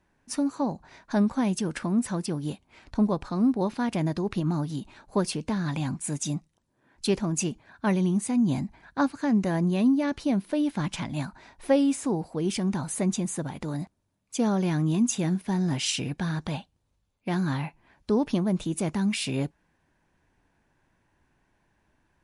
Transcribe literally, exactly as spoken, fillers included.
村后很快就重操旧业，通过蓬勃发展的毒品贸易获取大量资金。据统计，二零零三年阿富汗的年鸦片非法产量飞速回升到三千四百吨，较两年前翻了十八倍。然而，毒品问题在当时